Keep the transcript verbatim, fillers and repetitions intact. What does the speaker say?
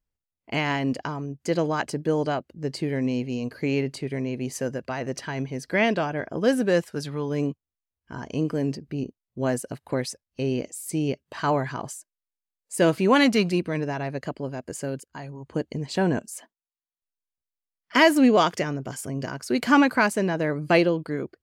and um, did a lot to build up the Tudor Navy and create a Tudor Navy so that by the time his granddaughter Elizabeth was ruling, uh, England be, was, of course, a sea powerhouse. So if you want to dig deeper into that, I have a couple of episodes I will put in the show notes. As we walk down the bustling docks, we come across another vital group